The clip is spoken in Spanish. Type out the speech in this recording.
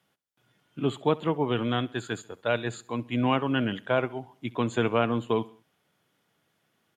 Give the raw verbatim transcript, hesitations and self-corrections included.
Los cuatro gobernantes estatales continuaron en el cargo y conservaron su autonomía.